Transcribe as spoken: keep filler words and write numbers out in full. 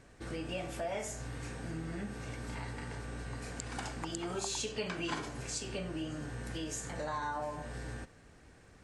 Ingredient first. Mm-hmm. We use chicken wing. Chicken wing is allowed.